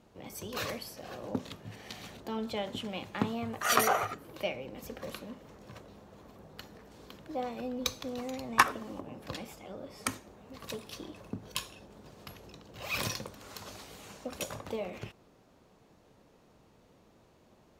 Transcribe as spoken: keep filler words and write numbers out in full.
messier, so don't judge me. I am a very messy person. That in here, and I think I'm going for my stylus. The key. Okay, there.